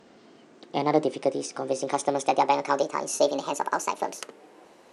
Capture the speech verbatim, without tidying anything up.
Another difficulty is convincing customers that their bank account data is safe in the hands of outside firms.